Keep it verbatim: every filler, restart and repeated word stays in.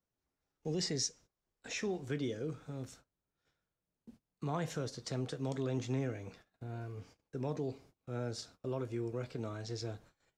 Well, this is a short video of my first attempt at model engineering. Um, the model, as a lot of you will recognise, is a